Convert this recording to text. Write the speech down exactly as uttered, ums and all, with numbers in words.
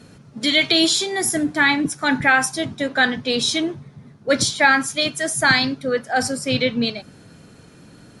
Denotation is sometimes contrasted to connotation, which translates a sign to its associated meaning.